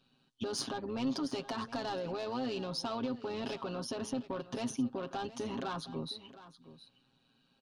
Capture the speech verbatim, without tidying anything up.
Los fragmentos de cáscara de huevo de dinosaurio pueden reconocerse por tres importantes rasgos.